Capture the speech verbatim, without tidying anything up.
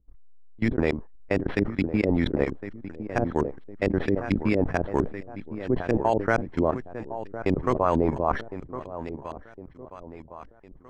Username. Enter SafeVPN username. Password. Enter SafeVPN password. Switch send all traffic to on. In the profile name box. In the profile name box. In the profile name box.